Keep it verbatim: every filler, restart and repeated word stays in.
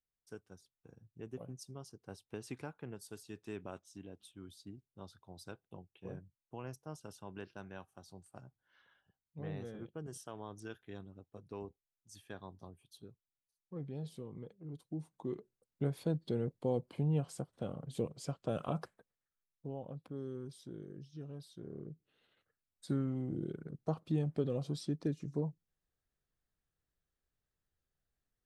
cet aspect. Il y a Ouais, définitivement cet aspect. C'est clair que notre société est bâtie là-dessus aussi, dans ce concept. Donc, euh, ouais. pour l'instant, ça semble être la meilleure façon de faire. Ouais, Mais ça ne veut mais pas nécessairement dire qu'il n'y en aura pas d'autres différentes dans le futur. oui, bien sûr, mais je trouve que le fait de ne pas punir certains, sur certains actes vont un peu se, je dirais, se, se éparpiller un peu dans la société, tu vois.